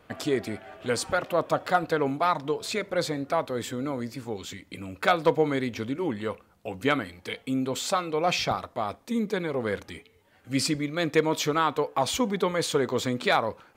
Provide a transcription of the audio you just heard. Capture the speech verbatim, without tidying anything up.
Chieti, l'esperto attaccante lombardo, si è presentato ai suoi nuovi tifosi in un caldo pomeriggio di luglio, ovviamente indossando la sciarpa a tinte neroverdi. Visibilmente emozionato, ha subito messo le cose in chiaro,